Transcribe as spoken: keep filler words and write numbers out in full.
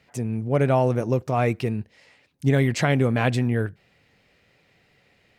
and what did all of it look like? And, you know, you're trying to imagine your